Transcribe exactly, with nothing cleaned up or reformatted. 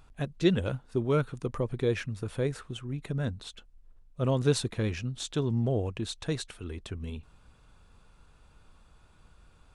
At dinner the work of the propagation of the faith was recommenced, and on this occasion still more distastefully to me.